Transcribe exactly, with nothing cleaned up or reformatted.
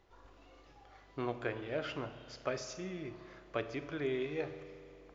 ну конечно спаси потеплее